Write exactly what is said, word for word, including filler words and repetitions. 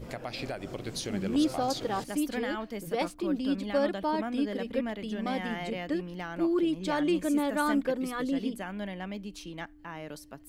capacità di protezione dello spazio. L'astronauta è stato accolto a Milano dal comando della prima regione aerea di Milano, che negli anni si sta sempre più specializzando nella medicina aerospaziale.